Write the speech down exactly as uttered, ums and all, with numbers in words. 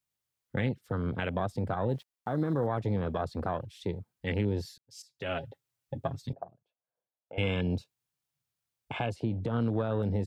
right? From out of Boston College. I remember watching him at Boston College too. And he was a stud at Boston College. And has he done well in his